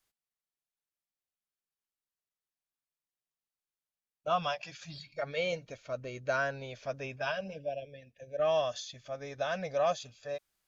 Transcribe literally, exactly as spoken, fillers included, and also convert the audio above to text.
No, ma anche fisicamente fa dei danni, fa dei danni veramente grossi, fa dei danni grossi.